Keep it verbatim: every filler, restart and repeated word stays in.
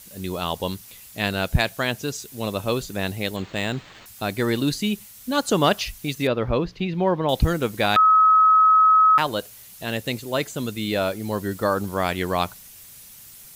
a new album. And uh, Pat Francis, one of the hosts, a Van Halen fan. Uh, Gary Lucy, not so much. He's the other host. He's more of an alternative guy. And I think like some of the uh, more of your garden variety rock.